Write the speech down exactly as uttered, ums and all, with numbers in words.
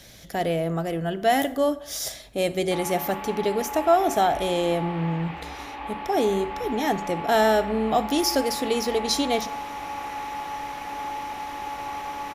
cercare magari un albergo e vedere se è fattibile questa cosa e, mm, e poi, poi niente, ehm, ho visto che sulle isole vicine